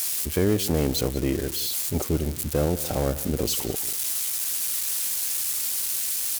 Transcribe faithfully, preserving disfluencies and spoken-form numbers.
various names over the years, including Bell Tower Middle School.